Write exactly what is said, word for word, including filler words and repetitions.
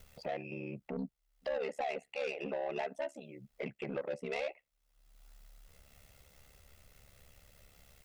O sea, el punto de vista es que lo lanzas y el que lo recibe